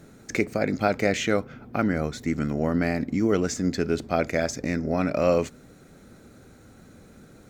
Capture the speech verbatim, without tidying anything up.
Kick Fighting Podcast Show. I'm your host, Stephen the War Man. You are listening to this podcast in one of